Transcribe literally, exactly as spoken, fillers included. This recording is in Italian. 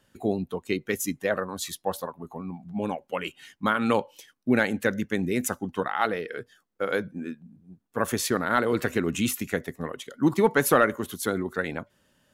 conto che i pezzi di terra non si spostano come con monopoli, ma hanno una interdipendenza culturale, eh, professionale, oltre che logistica e tecnologica. L'ultimo pezzo è la ricostruzione dell'Ucraina.